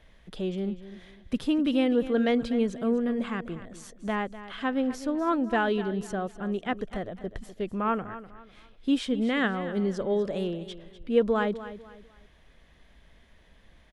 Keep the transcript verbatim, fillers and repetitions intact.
occasion, the king began with lamenting his own unhappiness, that, having so long valued himself on the epithet of the Pacific monarch, he should now, in his old age, be obliged